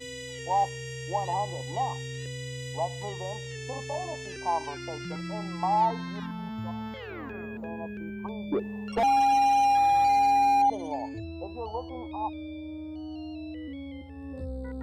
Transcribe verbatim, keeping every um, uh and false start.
plus one hundred. Now, let's move into the fantasy conversation in my fantasy preview. If you're looking at